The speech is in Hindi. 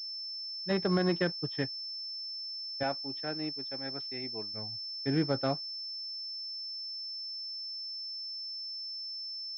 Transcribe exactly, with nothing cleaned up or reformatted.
नहीं तो मैंने क्या पूछे? क्या पूछा नहीं पूछा, मैं बस यही बोल रहा हूँ। फिर भी बताओ।